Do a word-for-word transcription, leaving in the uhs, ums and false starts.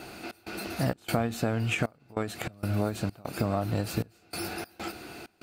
At five seven short voice command voice and talk command is this.